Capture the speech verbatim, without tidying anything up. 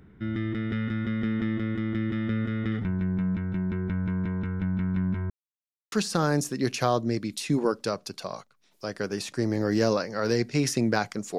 For signs that your child may be too worked up to talk. Like, are they screaming or yelling? Are they pacing back and forth?